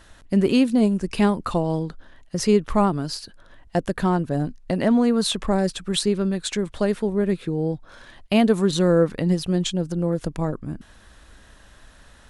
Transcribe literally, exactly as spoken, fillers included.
In the evening the Count called, as he had promised, at the convent, and Emily was surprised to perceive a mixture of playful ridicule and of reserve in his mention of the north apartment.